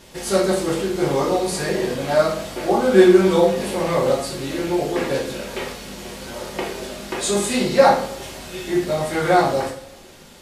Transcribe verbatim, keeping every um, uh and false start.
Så att jag först inte hör vad hon säger. Men när jag håller luren långt ifrån örat så blir det något bättre. Sofia utanför verandan